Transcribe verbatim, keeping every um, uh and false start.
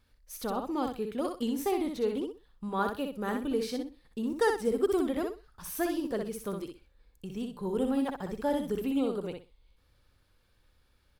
Stock మార్కెట్లో insider trading, market manipulation ఇంకా జరుగుతుండడం అసహ్యం కలిగిస్తోంది. ఇది ఘోరమైన అధికార దుర్వినియోగమే.